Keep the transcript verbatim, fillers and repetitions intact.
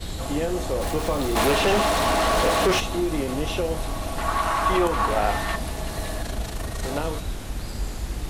P M, so I'll flip on the ignition, so I push through the initial field blast. So now